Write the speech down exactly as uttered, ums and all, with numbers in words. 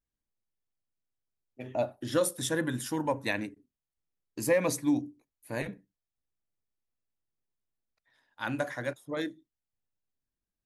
يبقى جاست شارب الشوربه بت- يعني زي مسلوق، فاهم؟ عندك حاجات فرايد.